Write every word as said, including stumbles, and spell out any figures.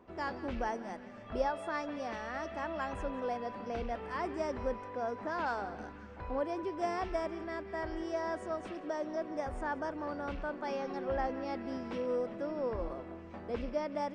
kaku banget. Biasanya kan langsung geledet-geledet aja good koko. Kemudian juga dari Natalia, so sweet banget, gak sabar mau nonton tayangan ulangnya di YouTube. Dan juga dari